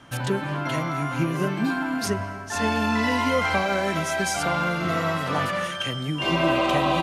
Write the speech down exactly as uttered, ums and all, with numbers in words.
Can you hear the music? Sing with your heart, it's the song of life. Can you hear it? Can you